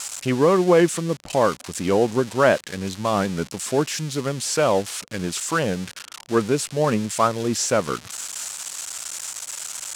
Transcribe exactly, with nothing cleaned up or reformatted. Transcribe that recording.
He rode away from the park with the old regret in his mind that the fortunes of himself and his friend were this morning finally severed.